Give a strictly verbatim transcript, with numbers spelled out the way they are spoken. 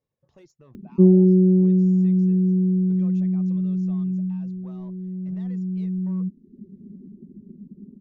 replace the vowels with sixes. But go check out some of those songs as well. And that is it for